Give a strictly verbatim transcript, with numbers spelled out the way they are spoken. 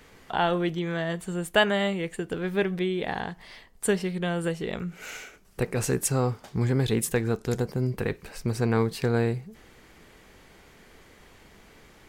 a uvidíme, co se stane, jak se to vyvrbí a co všechno zažijem. Tak asi co můžeme říct, tak za tohle ten trip jsme se naučili